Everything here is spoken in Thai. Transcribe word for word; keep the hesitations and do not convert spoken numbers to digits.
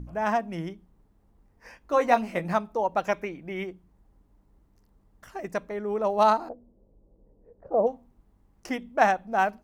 ด้านนี้ก็ยังเห็นทำตัวปกติดีใครจะไปรู้แล้วว่าเขาคิดแบบนั้น